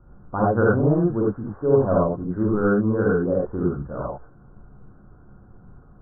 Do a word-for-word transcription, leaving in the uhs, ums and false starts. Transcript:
By her hand, which he still held, he drew her nearer yet to himself.